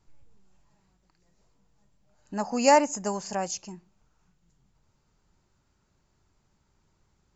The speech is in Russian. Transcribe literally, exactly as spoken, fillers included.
нахуярится до усрачки